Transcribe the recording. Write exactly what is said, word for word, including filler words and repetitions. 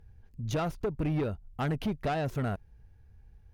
जास्त प्रिय आणखी काय असणार?